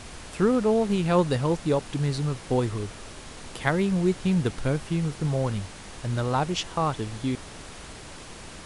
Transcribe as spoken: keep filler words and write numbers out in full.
Through it all he held the healthy optimism of boyhood, carrying with him the perfume of the morning and the lavish heart of youth.